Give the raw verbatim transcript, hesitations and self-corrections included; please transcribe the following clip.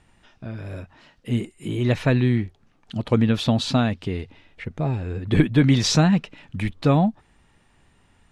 Euh, et, et il a fallu, entre mille neuf cent cinq et, je sais pas, euh, deux mille cinq, du temps